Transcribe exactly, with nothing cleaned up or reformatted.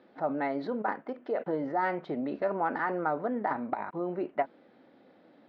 Phẩm này giúp bạn tiết kiệm thời gian chuẩn bị các món ăn mà vẫn đảm bảo hương vị đặc